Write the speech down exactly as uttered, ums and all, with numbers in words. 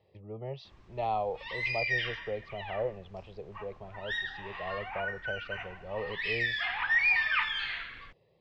rumors. Now, as much as this breaks my heart, and as much as it would break my heart to see a guy like Vladimir Tarasenko go, it is